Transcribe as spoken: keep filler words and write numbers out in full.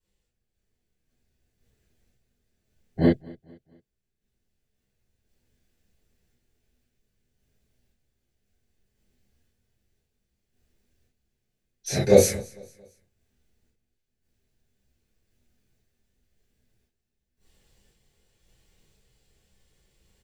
Mmh. Sympa ça.